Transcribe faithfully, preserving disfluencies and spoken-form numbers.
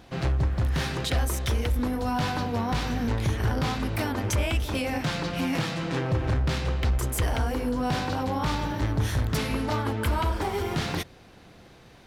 Just give me what I want. How long it gonna take here, here to tell you what I want? Do you wanna call it?